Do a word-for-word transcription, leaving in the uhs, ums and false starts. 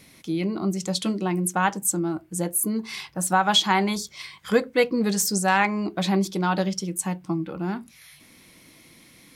gehen und sich da stundenlang ins Wartezimmer setzen. Das war wahrscheinlich, rückblickend würdest du sagen, wahrscheinlich genau der richtige Zeitpunkt, oder?